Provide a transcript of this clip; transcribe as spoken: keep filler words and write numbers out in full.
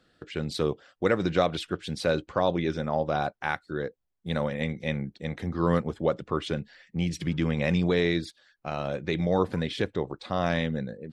description. So whatever the job description says probably isn't all that accurate, you know, and and and congruent with what the person needs to be doing anyways. Uh, they morph and they shift over time, and